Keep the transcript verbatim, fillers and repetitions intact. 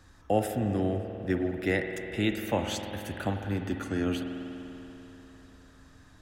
often know they will get paid first if the company declares